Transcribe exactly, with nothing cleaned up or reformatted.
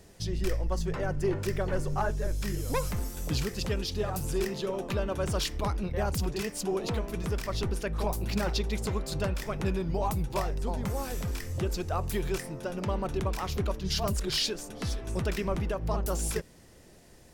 Hier und was für R D, Digga, mehr so alt F vier. Ich würd dich gerne sterben sehen, yo, kleiner weißer Spacken, R zwei D zwei. Ich köpfe diese Fasche, bis der Korken knallt. Schick dich zurück zu deinen Freunden in den Morgenwald. Oh. Jetzt wird abgerissen, deine Mama hat dir beim Arschweg auf den Schwanz geschissen. Und dann geh mal wieder Fantasie.